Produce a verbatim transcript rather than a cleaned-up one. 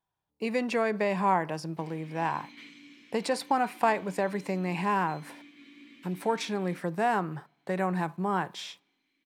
Even Joy Behar doesn't believe that. They just want to fight with everything they have. Unfortunately for them, they don't have much.